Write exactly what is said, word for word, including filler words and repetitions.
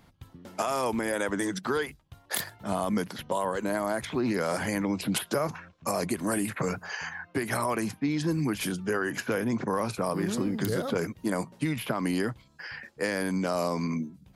Oh, man, everything's great. Uh, I'm at the spa right now, actually, uh, handling some stuff, uh, getting ready for big holiday season, which is very exciting for us, obviously, mm, because yeah. it's a you know huge time of year. And um,